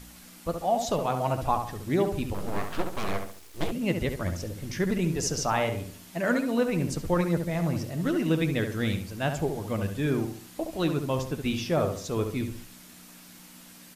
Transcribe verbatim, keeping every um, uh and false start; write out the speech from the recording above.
But also I want to talk to real people who are making a difference and contributing to society and earning a living and supporting their families and really living their dreams. And that's what we're going to do, hopefully, with most of these shows. So if you've